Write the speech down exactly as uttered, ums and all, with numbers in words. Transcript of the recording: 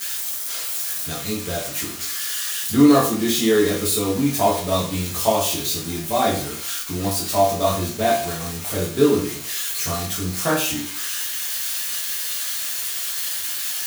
Now, ain't that the truth? During our fiduciary episode, we talked about being cautious of the advisor who wants to talk about his background and credibility, trying to impress you.